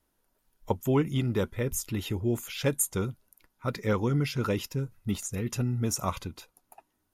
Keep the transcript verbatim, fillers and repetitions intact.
Obwohl ihn der päpstliche Hof schätzte, hat er römische Rechte nicht selten missachtet.